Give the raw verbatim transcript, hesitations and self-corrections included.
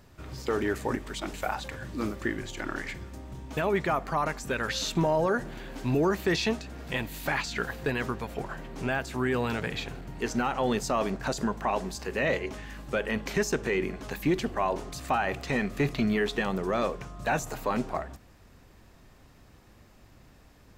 thirty or forty percent faster than the previous generation. Now we've got products that are smaller, more efficient, and faster than ever before. And that's real innovation. It's not only solving customer problems today, but anticipating the future problems five, ten, fifteen years down the road. That's the fun part.